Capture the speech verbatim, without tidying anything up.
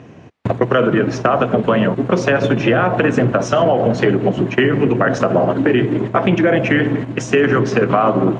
A Procuradoria do Estado acompanha o processo de apresentação ao Conselho Consultivo do Parque Estadual Mato Peri, a fim de garantir que seja observado